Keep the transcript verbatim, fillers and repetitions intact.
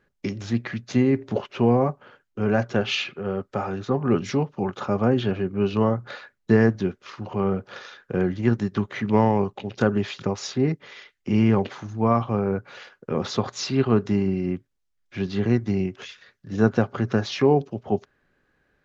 exécuter pour toi euh, la tâche. Euh, par exemple, l'autre jour, pour le travail, j'avais besoin d'aide pour euh, euh, lire des documents euh, comptables et financiers et en pouvoir euh, euh, sortir des, je dirais, des, des interprétations pour